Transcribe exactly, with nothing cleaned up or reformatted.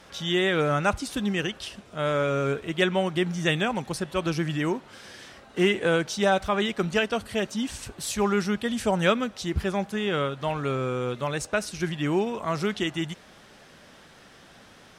qui est un artiste numérique, euh, également game designer, donc concepteur de jeux vidéo, et euh, qui a travaillé comme directeur créatif sur le jeu Californium, qui est présenté euh, dans, le, dans l'espace jeux vidéo, un jeu qui a été édité